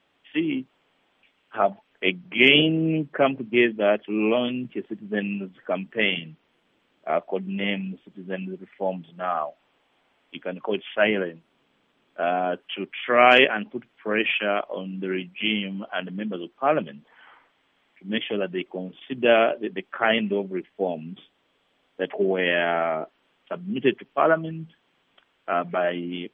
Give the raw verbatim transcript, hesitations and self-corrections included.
C, have again come together to launch a citizens' campaign, uh, codenamed Citizens Reforms Now. You can call it Siren, uh, to try and put pressure on the regime and the members of parliament to make sure that they consider the, the kind of reforms that were submitted to parliament uh, by